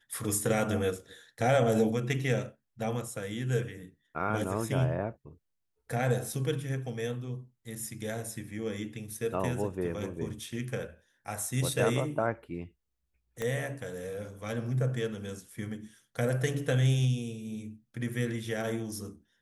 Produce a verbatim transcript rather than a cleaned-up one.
Frustrado mesmo. Cara, mas eu vou ter que ó, dar uma saída, Vini. Ah, Mas não, já assim, é, pô. cara, super te recomendo esse Guerra Civil aí. Tenho Não, certeza vou que tu ver, vai vou ver. curtir, cara. Vou Assiste até anotar aí. aqui. É, cara, é, vale muito a pena mesmo o filme. O cara tem que também privilegiar aí os